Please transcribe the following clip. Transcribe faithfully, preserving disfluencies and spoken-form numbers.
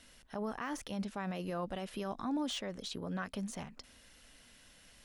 I will ask Aunt to fry my yo, but I feel almost sure that she will not consent.